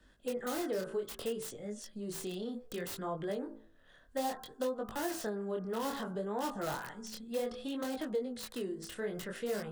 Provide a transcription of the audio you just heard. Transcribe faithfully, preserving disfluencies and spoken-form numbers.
In either of which cases, you see, dear Snobling, that though the parson would not have been authorized, yet he might have been excused for interfering.